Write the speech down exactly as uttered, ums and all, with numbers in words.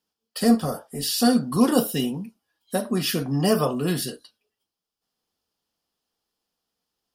Temper is so good a thing that we should never lose it.